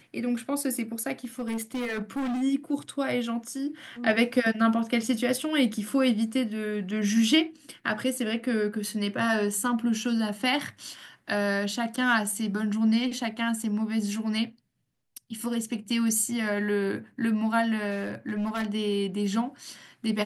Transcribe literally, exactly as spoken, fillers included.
Et donc je pense que c'est pour ça qu'il faut rester, heu, poli, courtois et gentil Mmh. avec, heu, n'importe quelle situation et qu'il faut éviter de de juger. Après, c'est vrai que que ce n'est pas, heu, simple chose à faire. Heu, chacun a ses bonnes journées, chacun a ses mauvaises journées. Il faut respecter aussi, heu, le le moral, heu, le moral des des gens, des